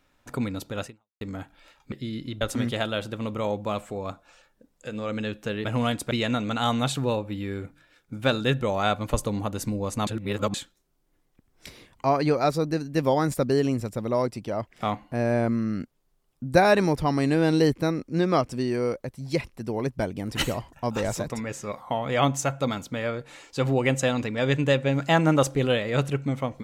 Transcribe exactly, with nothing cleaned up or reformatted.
kom in och spela sin timme i, i bält så mycket mm. heller, så det var nog bra att bara få några minuter. Men hon har inte spelat benen, men annars var vi ju väldigt bra, även fast de hade små och snabba. Ja, jo, alltså det, det var en stabil insats överlag tycker jag. Ja. Um, däremot har man ju nu en liten, nu möter vi ju ett jättedåligt Belgien tycker jag, av det jag sett. De är så, ja, jag har inte sett dem ens, men jag, så jag vågar inte säga någonting. Men jag vet inte vem en enda spelare är, jag har tryckt mig framför